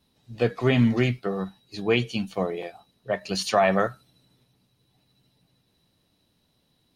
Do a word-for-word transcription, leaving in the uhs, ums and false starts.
The Grim Reaper is waiting for you, reckless driver.